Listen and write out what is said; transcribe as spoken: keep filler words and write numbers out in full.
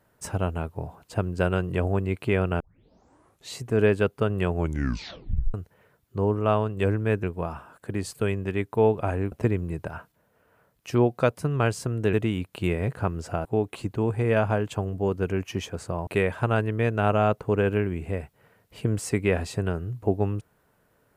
살아나고 잠자는 영혼이 깨어나 시들해졌던 영혼이 놀라운 열매들과 그리스도인들이 꼭 알드립니다. 주옥 같은 말씀들이 있기에 감사하고 기도해야 할 정보들을 주셔서 하나님의 나라 도래를 위해 힘쓰게 하시는 복음